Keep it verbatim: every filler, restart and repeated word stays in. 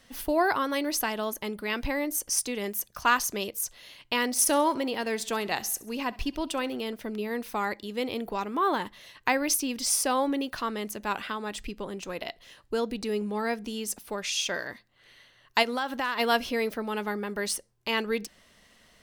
Four online recitals and grandparents, students, classmates, and so many others joined us. We had people joining in from near and far, even in Guatemala. I received so many comments about how much people enjoyed it. We'll be doing more of these for sure. I love that. I love hearing from one of our members and re-